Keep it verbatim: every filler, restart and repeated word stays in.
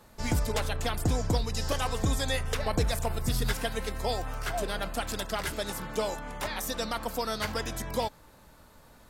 Beef to watch, I can't still gone when you thought I was losing it. My biggest competition is Kendrick and Cole. Tonight I'm touching the club and spending some dough. I sit the microphone and I'm ready to go.